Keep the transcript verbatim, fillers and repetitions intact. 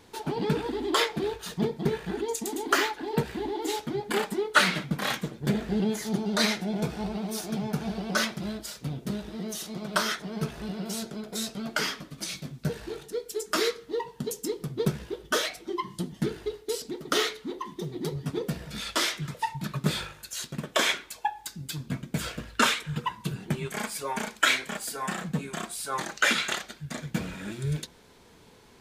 Song, new song, new song.